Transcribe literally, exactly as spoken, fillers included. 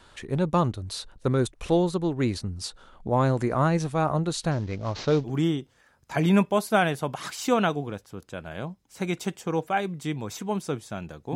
in abundance the most plausible reasons, while the eyes of our understanding are so. 우리 달리는 버스 안에서 막 시연하고 그랬었잖아요. 세계 최초로 파이브 지 뭐 시범 서비스 한다고.